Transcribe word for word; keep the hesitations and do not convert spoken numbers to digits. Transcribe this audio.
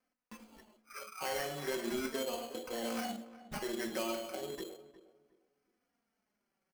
I am the leader of the caravan till the dark side.